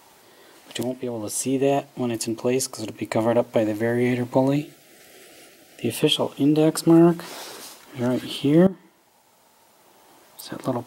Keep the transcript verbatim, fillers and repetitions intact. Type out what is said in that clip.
But you won't be able to see that when it's in place because it'll be covered up by the variator pulley. The official index mark is right here. It's that little